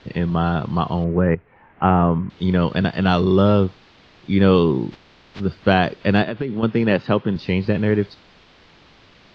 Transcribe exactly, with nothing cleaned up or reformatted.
in my my own way. Um, you know, and and I love, you know, the fact, and I, I think one thing that's helping change that narrative